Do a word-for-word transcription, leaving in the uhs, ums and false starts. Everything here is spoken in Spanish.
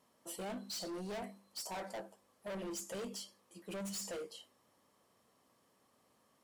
Opción Semilla, Startup, Early Stage y Growth Stage.